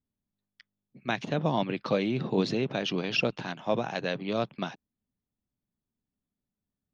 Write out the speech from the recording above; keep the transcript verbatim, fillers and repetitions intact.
مکتب آمریکایی حوزه پژوهش را تنها به ادبیات محدود